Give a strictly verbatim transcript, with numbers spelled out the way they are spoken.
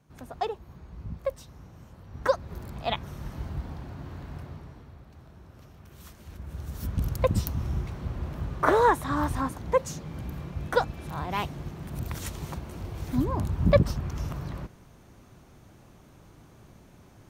そうそう、おいで。タッチ。ゴッ。えらい。タッチ。ゴー。そうそうそう。タッチ。ゴッ。そう、えらい。うん。タッチ。